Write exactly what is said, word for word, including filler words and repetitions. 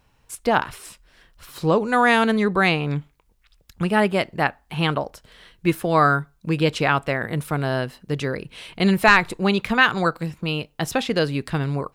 stuff floating around in your brain. We got to get that handled before we get you out there in front of the jury. And in fact, when you come out and work with me, especially those of you who come and work